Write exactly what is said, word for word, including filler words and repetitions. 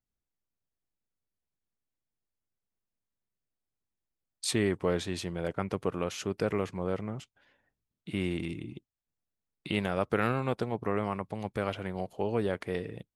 Sí, pues sí, sí, me decanto por los shooters, los modernos. Y, y nada, pero no, no tengo problema, no pongo pegas a ningún juego, ya que